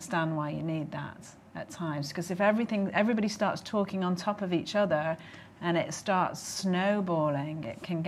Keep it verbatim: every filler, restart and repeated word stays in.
understand why you need that at times, because if everything, everybody starts talking on top of each other and it starts snowballing, it can